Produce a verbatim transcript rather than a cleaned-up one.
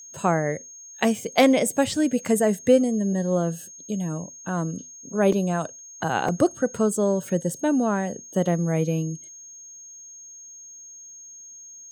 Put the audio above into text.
part, I th- and especially because I've been in the middle of, you know, um, writing out uh, a book proposal for this memoir that I'm writing.